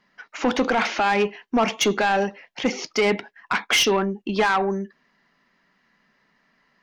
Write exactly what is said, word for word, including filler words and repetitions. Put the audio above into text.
Ffotograffau, Mhortiwgal, rhithdyb, acsiwn, iawn.